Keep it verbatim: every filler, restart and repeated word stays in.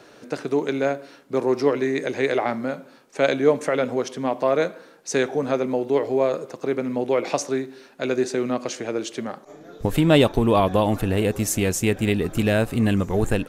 اتخذوا إلا بالرجوع للهيئة العامة. فاليوم فعلا هو اجتماع طارئ، سيكون هذا الموضوع هو تقريبا الموضوع الحصري الذي سيناقش في هذا الاجتماع. وفيما يقول أعضاء في الهيئة السياسية للائتلاف إن المبعوث